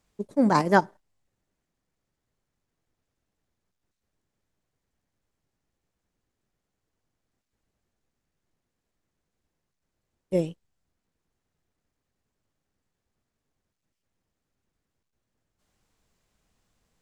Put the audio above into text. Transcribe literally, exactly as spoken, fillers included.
空白的。对，